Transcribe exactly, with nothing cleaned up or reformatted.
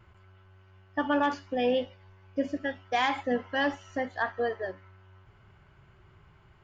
Topologically, this is the depth first search algorithm.